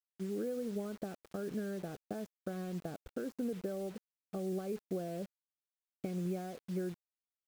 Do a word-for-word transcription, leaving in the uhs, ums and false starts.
You really want that partner, that best friend, that person to build a life with, and yet you're